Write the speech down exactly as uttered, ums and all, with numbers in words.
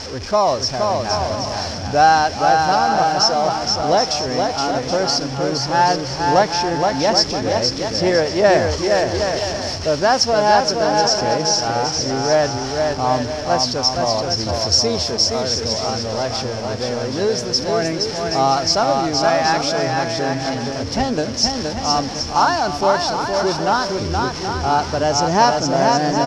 recalls having happened, that I found myself lecturing on a person who had lectured yesterday here at Yale. So that's what happened in this case. Uh, you read, um, let's just call it the facetious article on the lecture in the Daily News this morning. Uh, some of you may actually have been in attendance. Um, I unfortunately could not, uh, but as it happened,